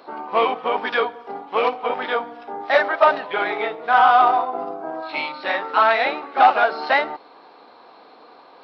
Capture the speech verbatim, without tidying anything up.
Whoop-whoopie-doo, whoop-whoopie-doo, everybody's doing it now. She says, I ain't got a cent.